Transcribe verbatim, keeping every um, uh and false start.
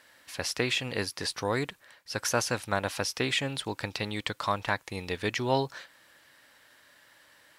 Manifestation is destroyed. Successive manifestations will continue to contact the individual.